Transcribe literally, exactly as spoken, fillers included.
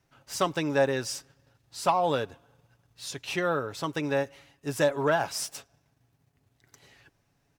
something that is solid, secure, something that is at rest.